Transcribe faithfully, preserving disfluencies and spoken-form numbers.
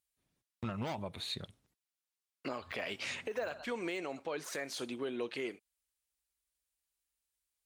una nuova passione. Ok, ed era più o meno un po' il senso di quello che